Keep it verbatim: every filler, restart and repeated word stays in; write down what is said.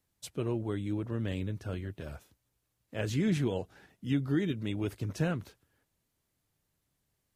hospital where you would remain until your death. As usual, you greeted me with contempt.